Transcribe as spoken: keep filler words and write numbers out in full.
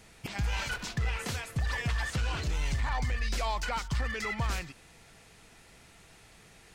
How many y'all got criminal minded?